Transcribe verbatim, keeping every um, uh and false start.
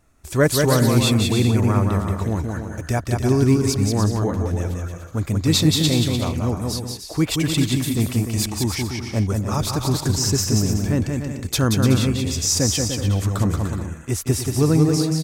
Threats to our nation waiting around every corner. Adaptability is more important than ever. When conditions change without notice, quick strategic thinking is crucial. And with obstacles consistently impending, determination is essential in overcoming them. It's this willingness